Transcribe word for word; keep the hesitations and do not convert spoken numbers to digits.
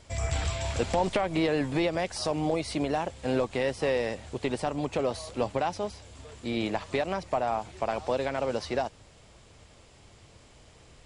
El pump track y el B M X son muy similar en lo que es eh, utilizar mucho los, los brazos y las piernas para, para poder ganar velocidad.